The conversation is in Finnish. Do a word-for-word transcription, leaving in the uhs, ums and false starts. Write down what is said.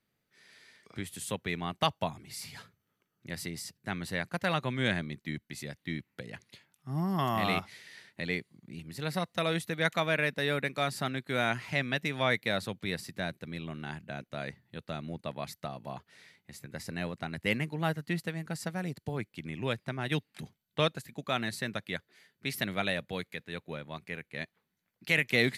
pysty sopimaan tapaamisia. Ja siis tämmöisiä, katsellaanko myöhemmin tyyppisiä tyyppejä. Aa. Eli, eli ihmisillä saattaa olla ystäviä kavereita, joiden kanssa on nykyään hemmetin vaikea sopia sitä, että milloin nähdään tai jotain muuta vastaavaa. Ja sitten tässä neuvotaan, että ennen kuin laitat ystävien kanssa välit poikki, niin lue tämä juttu. Toivottavasti kukaan ei sen takia pistänyt välejä poikki, että joku ei vaan kerkeä, kerkeä